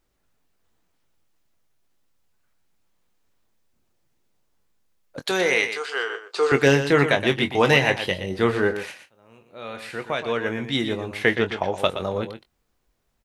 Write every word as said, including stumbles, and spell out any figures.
呃，对，就是就是跟就是感觉比国内还便宜，就是可能呃十块多人民币就能吃一顿炒粉了。我